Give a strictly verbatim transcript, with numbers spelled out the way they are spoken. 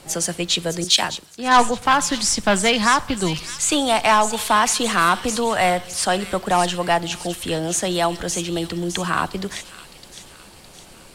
socioafetiva do enteado. E é algo fácil de se fazer e rápido? Sim, é, é algo fácil e rápido, é só ele procurar um advogado de confiança e é um procedimento muito rápido.